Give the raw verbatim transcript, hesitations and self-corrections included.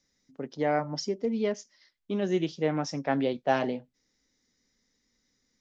porque ya vamos siete días y nos dirigiremos en cambio a Italia.